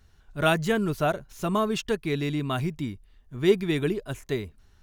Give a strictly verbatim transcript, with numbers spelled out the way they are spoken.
राज्यांनुसार समाविष्ट केलेली माहिती वेगवेगळी असते.